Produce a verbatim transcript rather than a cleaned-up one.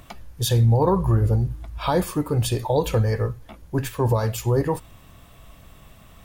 is a motor-driven, high-frequency alternator which provides rate of